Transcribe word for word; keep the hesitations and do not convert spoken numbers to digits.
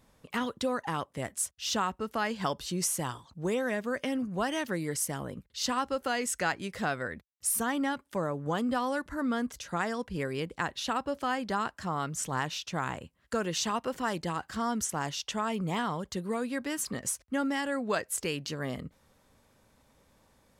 Outdoor outfits. Shopify helps you sell. Wherever and whatever you're selling, Shopify's got you covered. Sign up for a one dollar per month trial period at shopify.com slash try. Go to shopify.com slash try now to grow your business, no matter what stage you're in.